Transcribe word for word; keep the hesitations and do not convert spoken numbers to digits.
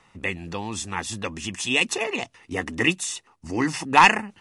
będą z nas dobrzy przyjaciele, jak Dritz, Wulfgar